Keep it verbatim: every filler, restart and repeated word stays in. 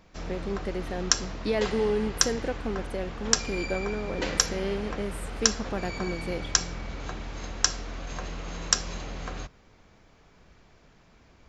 Súper interesante. ¿Y algún centro comercial como que diga uno, bueno, este es fijo para conocer?